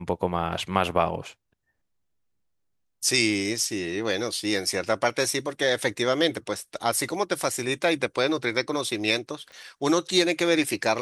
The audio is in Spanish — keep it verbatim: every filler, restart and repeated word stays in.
un poco más, más vagos. Sí, sí, bueno, sí, en cierta parte sí, porque efectivamente, pues así como te facilita y te puede nutrir de conocimientos, uno tiene que verificar